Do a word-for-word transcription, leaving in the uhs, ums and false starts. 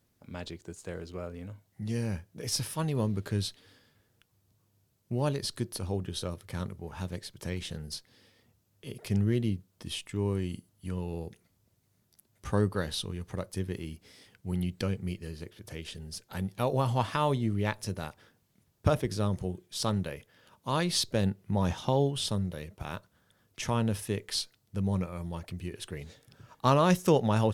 magic that's there as well, you know? Yeah, it's a funny one because while it's good to hold yourself accountable, have expectations, it can really destroy your progress or your productivity when you don't meet those expectations, and or how you react to that. Perfect example, Sunday. I spent my whole Sunday, Pat, trying to fix the monitor on my computer screen. And I thought my whole